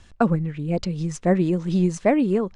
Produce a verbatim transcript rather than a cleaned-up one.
Oh, Henrietta, he is very ill, he is very ill.